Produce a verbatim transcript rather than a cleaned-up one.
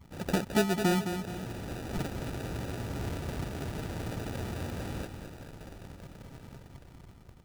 Captivity.